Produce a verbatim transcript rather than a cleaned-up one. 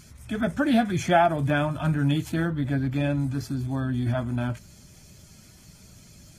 Give a pretty heavy shadow down underneath here, because again, this is where you have a natural